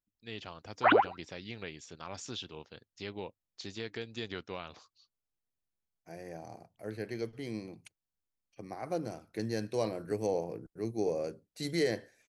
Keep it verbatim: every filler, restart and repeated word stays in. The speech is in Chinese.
那场他最后一场比赛硬了一次，拿了四十多分，结果直接跟腱就断了。哎呀，而且这个病很麻烦的，跟腱断了之后，如果即便